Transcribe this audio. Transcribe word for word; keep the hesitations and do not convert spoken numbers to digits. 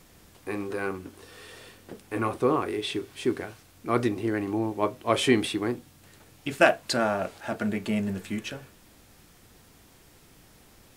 And um, and I thought, oh yeah, she'll, she'll go. I didn't hear any more. I, I assumed she went. If that uh, happened again in the future,